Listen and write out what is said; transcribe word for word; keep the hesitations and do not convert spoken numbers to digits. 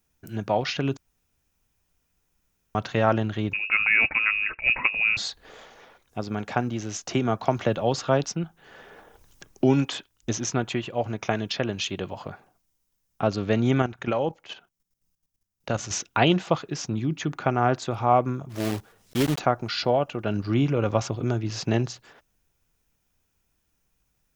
eine Baustelle, Materialien reden. Also man kann dieses Thema komplett ausreizen und es ist natürlich auch eine kleine Challenge jede Woche. Also wenn jemand glaubt, dass es einfach ist, einen YouTube-Kanal zu haben, wo jeden Tag ein Short oder ein Reel oder was auch immer, wie es nennt,